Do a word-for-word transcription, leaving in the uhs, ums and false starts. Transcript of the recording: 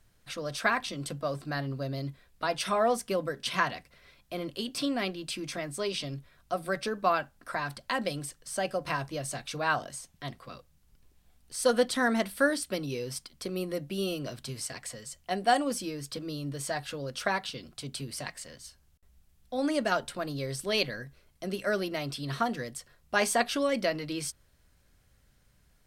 sexual attraction to both men and women by Charles Gilbert Chaddock in an eighteen ninety-two translation of Richard Botcraft Ebbing's Psychopathia Sexualis, end quote. So the term had first been used to mean the being of two sexes, and then was used to mean the sexual attraction to two sexes. Only about twenty years later, in the early nineteen hundreds, bisexual identities